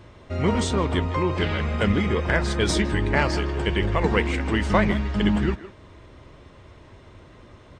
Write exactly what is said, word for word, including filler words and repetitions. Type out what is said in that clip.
Monosodium glutamate, amino acid, citric acid, and decoloration, refining, and pure.